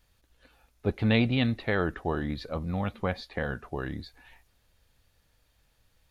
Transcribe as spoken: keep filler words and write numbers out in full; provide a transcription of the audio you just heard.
The Canadian territories of Northwest Territories